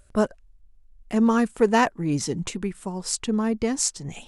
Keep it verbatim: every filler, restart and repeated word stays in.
But am I for that reason to be false to my destiny?